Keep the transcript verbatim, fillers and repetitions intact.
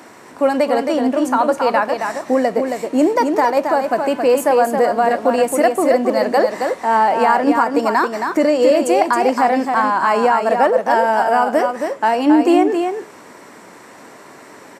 குழந்தைகளுக்கு இன்றும் சாபக்கேடாக உள்ளது. இந்த தலைப்பை பத்தி பேச வந்து வரக்கூடிய சிறப்பு விருந்தினர்கள் யாருன்னு பாத்தீங்கன்னா திரு ஏ ஜே ஹரிஹரன் ஐயா அவர்கள், அதாவது இந்தியன்